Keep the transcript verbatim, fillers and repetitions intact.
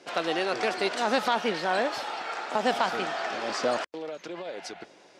Está veneno Terstich. Hace fácil, ¿sabes? Hace fácil.